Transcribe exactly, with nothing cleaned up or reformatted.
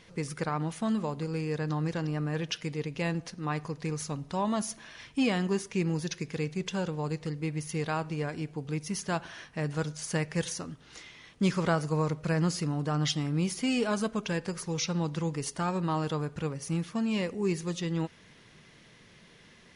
This gramofon vodili renomirani američki dirigent Michael Tilson Thomas i engleski muzički kritičar, voditelj B B C radija i publicista Edward Sekerson. Njihov razgovor prenosimo u današnjoj emisiji, a za početak slušamo drugi stav Mahlerove prve simfonije u izvođenju